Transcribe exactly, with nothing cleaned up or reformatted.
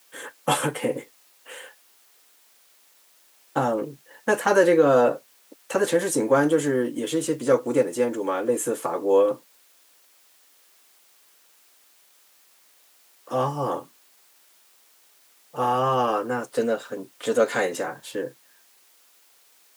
OK。嗯，那它的这个它的城市景观就是也是一些比较古典的建筑嘛，类似法国。啊啊，那真的很值得看一下，是